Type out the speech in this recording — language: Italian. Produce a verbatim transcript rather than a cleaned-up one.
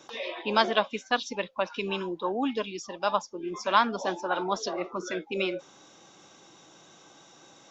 Rimasero a fissarsi per qualche minuto. Uldor li osservava scodinzolando senza dar mostra di acconsentimento.